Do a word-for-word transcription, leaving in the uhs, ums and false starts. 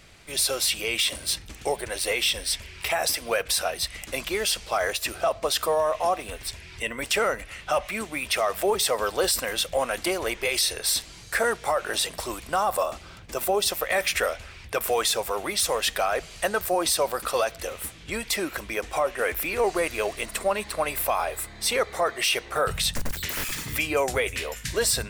associations, organizations, casting websites, and gear suppliers to help us grow our audience. In return, help you reach our voiceover listeners on a daily basis. Current partners include Nava, the VoiceOver Extra, the VoiceOver Resource Guide, and the VoiceOver Collective. You too can be a partner at V O Radio in twenty twenty-five. See our partnership perks. V O Radio. Listen